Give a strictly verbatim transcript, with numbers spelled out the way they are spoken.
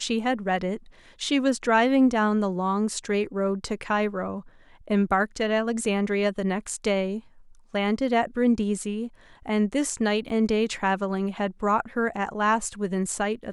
She had read it. She was driving down the long straight road to Cairo, embarked at Alexandria the next day, landed at Brindisi, and this night and day traveling had brought her at last within sight of